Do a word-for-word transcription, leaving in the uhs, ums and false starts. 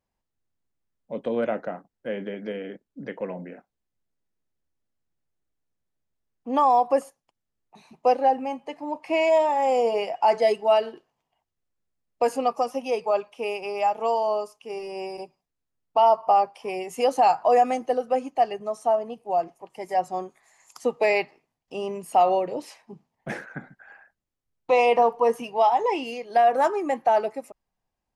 ¿O todo era acá, de, de, de, de Colombia? No, pues, pues realmente como que eh, allá igual, pues uno conseguía igual que eh, arroz, que papa, que sí, o sea, obviamente los vegetales no saben igual porque allá son súper insaboros, pero pues igual ahí, la verdad me inventaba lo que fue.